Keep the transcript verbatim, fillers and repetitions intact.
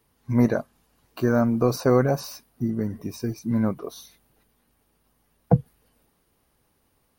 Mira, quedan doce horas y veintiséis minutos.